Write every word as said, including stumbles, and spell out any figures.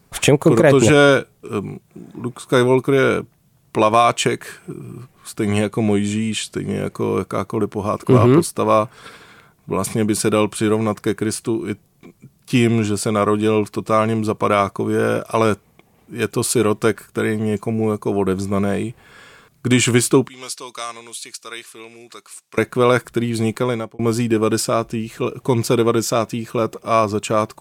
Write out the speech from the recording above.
V čem konkrétně? Protože Luke Skywalker je plaváček, stejně jako Mojžíš, stejně jako jakákoliv pohádková mm-hmm. postava. Vlastně by se dal přirovnat ke Kristu i tím, že se narodil v totálním zapadákově, ale je to sirotek, který je někomu jako odevzdaný. Když vystoupíme z toho kánonu z těch starých filmů, tak v prequelech, který vznikaly na pomezí devadesátých konce devadesátých let a začátku